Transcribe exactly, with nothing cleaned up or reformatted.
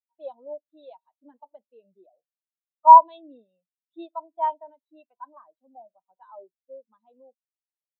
เตียงลูกพี่อะค่ะที่มันต้องเป็นเตียงเดี่ยวก็ไม่มีพี่ต้องแจ้งเจ้าหน้าที่ไปตั้งหลายชั่วโมงกว่าเขาจะเอาฟูกมาให้ลูก